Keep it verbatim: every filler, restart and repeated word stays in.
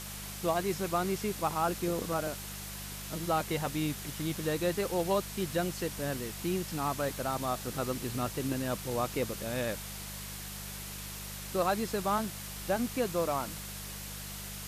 तो आज इस रबानी सी पहाड़ के ऊपर अल्लाह के हबीब तशरीफ़ ले गए थे। ओहद की जंग से पहले तीन सहाबा कराम आप इस नाते मैंने आपको वाक़या बताया है। तो हाजी साहबान जंग के दौरान